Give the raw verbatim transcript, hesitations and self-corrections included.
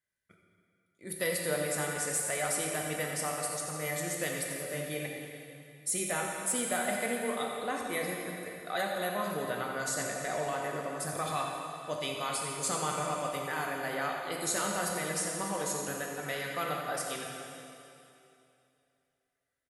yhteistyön lisäämisestä ja siitä, että miten me saataisiin tuosta meidän systeemistä jotenkin siitä, siitä ehkä niin kuin lähtien sitten ajattelee vahvuutena myös sen, että me ollaan tämmöisen rahapotin kanssa niin kuin saman rahapotin äärellä ja eikö se antaisi meille sen mahdollisuuden, että meidän kannattaisikin